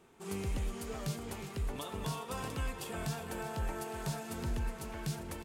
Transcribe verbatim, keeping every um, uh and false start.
من باور نکردم